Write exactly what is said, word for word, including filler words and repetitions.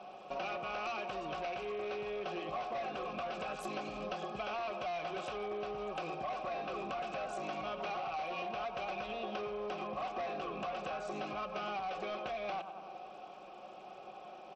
bàbá àdùnṣàrèrè ọpẹ́ ló máa dá sí. bàbá Yusuf ọpẹ́ ló máa dá sí. bàbá àìlága nílò ọpẹ́ ló máa dá sí. bàbá àjọkẹ́